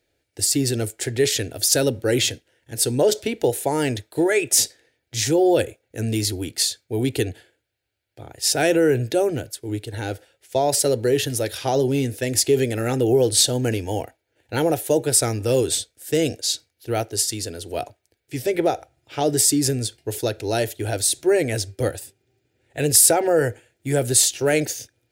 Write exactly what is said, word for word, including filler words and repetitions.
the season of tradition, of celebration. And so most people find great joy in these weeks where we can buy cider and donuts, where we can have fall celebrations like Halloween, Thanksgiving, and around the world, so many more. And I want to focus on those things throughout this season as well. If you think about how the seasons reflect life, you have spring as birth. And in summer, you have the strength